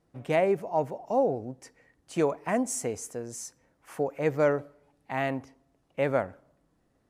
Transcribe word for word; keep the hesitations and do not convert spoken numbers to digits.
gave of old to your ancestors forever and ever.